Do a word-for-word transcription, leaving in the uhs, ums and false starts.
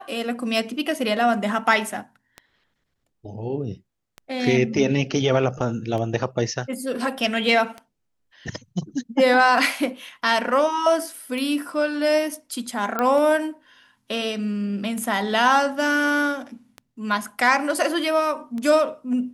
eh, la comida típica sería la bandeja paisa. Uy, ¿qué Em, tiene que llevar la, pan- la bandeja paisa? Eso, ¿a qué no lleva? Lleva arroz, frijoles, chicharrón, em, ensalada, más carne. O sea, eso lleva. Yo, mm,